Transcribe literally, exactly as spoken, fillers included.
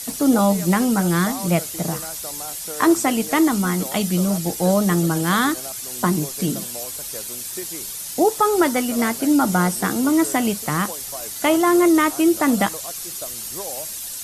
tunog ng mga letra. Ang salita naman ay binubuo ng mga pansi. Upang madali natin mabasa ang mga salita, kailangan natin tanda